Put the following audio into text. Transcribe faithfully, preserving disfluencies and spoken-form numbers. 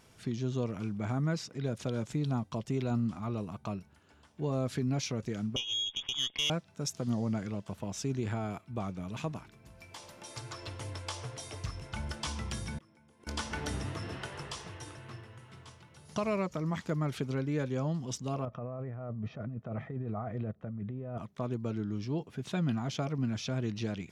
في جزر البهامس إلى ثلاثين قتيلا على الأقل. وفي النشرة أنباء تستمعون إلى تفاصيلها بعد لحظات. قررت المحكمة الفيدرالية اليوم إصدار قرارها بشأن ترحيل العائلة التاميلية الطالبة للجوء في الثامن عشر من الشهر الجاري،